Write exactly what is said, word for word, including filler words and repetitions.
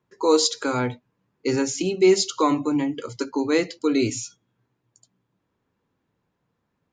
Coast Guard is a sea-based component of the Kuwait Police.